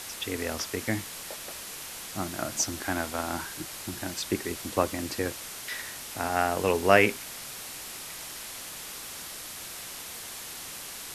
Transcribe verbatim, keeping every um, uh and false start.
It's a J B L speaker. Oh no, it's some kind of uh, some kind of speaker you can plug into. Uh, a little light.